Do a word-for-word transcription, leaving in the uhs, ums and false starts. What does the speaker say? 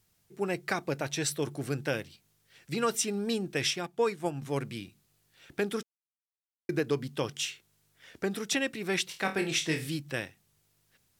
Pune capăt acestor cuvântări. Vino-ți în minte și apoi vom vorbi. Pentru ce de dobitoci? Pentru ce ne privești ca pe niște vite?